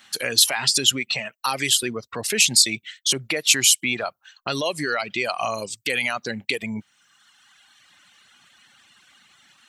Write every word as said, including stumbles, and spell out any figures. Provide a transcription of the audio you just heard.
as fast as we can, obviously with proficiency. So get your speed up. I love your idea of getting out there and getting